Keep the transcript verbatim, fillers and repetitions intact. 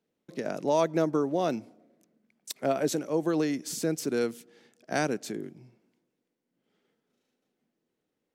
Look at log number one uh, is an overly sensitive attitude.